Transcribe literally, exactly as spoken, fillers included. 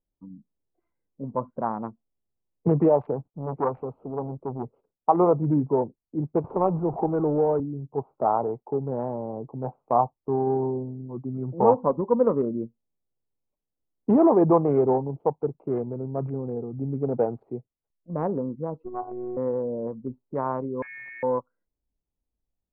mm, un po' strana. Mi piace, mi piace assolutamente sì. Allora ti dico, il personaggio come lo vuoi impostare? Come è, come è fatto? Dimmi un Non lo po'. so, tu come lo vedi? Io lo vedo nero, non so perché, me lo immagino nero. Dimmi che ne pensi. Bello, mi piace. Eh, vestiario